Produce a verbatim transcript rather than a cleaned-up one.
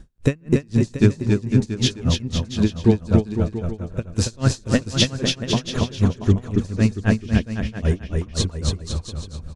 Then it is still the size